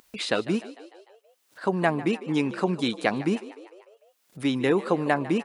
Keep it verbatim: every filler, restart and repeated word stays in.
Sở biết. Không năng biết nhưng không gì chẳng biết. Vì nếu không năng biết